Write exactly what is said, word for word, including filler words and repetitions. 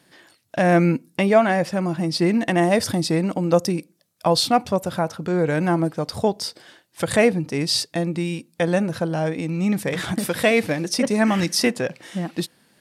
Um, en Jona heeft helemaal geen zin. En hij heeft geen zin omdat hij al snapt wat er gaat gebeuren. Namelijk dat God vergevend is en die ellendige lui in Nineve gaat vergeven. En dat ziet hij helemaal niet zitten. Ja. Dus